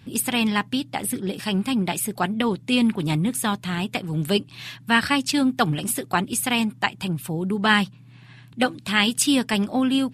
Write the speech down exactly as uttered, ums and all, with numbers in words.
Israel Lapid đã dự lễ khánh thành đại sứ quán đầu tiên của nhà nước Do Thái tại vùng Vịnh và khai trương tổng lãnh sự quán Israel tại thành phố Dubai. Động thái chìa cành ô liu